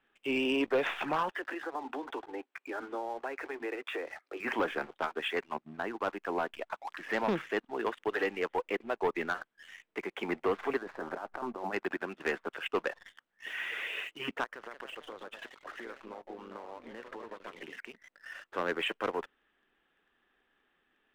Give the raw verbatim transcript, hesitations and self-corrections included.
И бев малце призовам бунтовник, но мајка ми ми рече, излажен, таа беше една од најубавите лаги, ако ти земам седмо и осмо поделение во една година, дека ќе ми дозволи да се вратам дома и да бидам звездата што бев. И така започна тоа, значи се фокусирав многу, но не зборував англиски. Тоа ми беше првото